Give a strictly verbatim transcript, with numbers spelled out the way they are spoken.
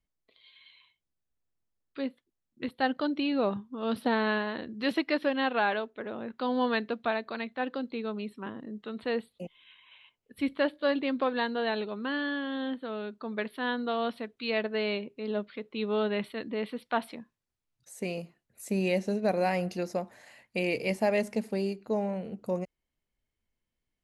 Pues estar contigo, o sea, yo sé que suena raro, pero es como un momento para conectar contigo misma. Entonces, si estás todo el tiempo hablando de algo más o conversando, se pierde el objetivo de ese, de ese espacio. Sí, sí, eso es verdad. Incluso eh, esa vez que fui con, con